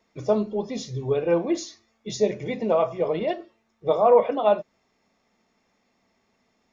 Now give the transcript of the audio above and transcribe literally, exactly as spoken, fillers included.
tameṭṭut-is d warraw-is, isserkeb-iten ɣef yiɣyal, dɣa ṛuḥen ɣer